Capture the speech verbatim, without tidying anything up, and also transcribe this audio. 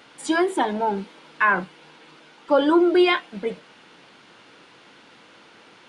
Nació en Salmon Arm, Columbia Brit.